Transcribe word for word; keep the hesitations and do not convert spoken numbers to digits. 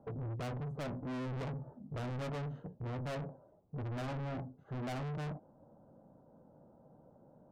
Pakistan, India, Bangladesh, Nepal, Birmania, Sri Lanka,